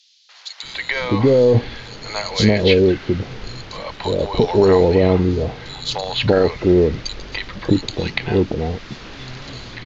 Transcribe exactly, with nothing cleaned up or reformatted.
to go, to go. and that way, and that way it should uh, put, uh, put oil, oil around, around the uh, small screw, small screw and keep it from leaking out. out.